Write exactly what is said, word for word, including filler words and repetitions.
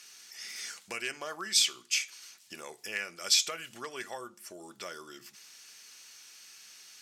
But in my research, you know, and I studied really hard for diarrhea.